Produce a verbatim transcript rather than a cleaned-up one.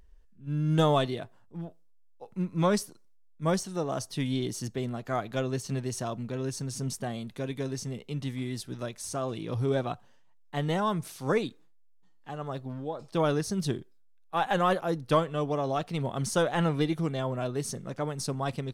No idea. Most most of the last two years has been like, all right, got to listen to this album, got to listen to some Staind, got to go listen to interviews with like Sully or whoever. And now I'm free. And I'm like, what do I listen to? I, and I, I don't know what I like anymore. I'm so analytical now when I listen. Like I went and saw My Chemical